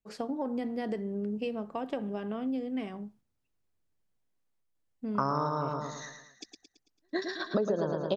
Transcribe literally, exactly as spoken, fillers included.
cuộc sống hôn nhân gia đình khi mà có chồng và nó như thế nào. Ừ. À, bây giờ là em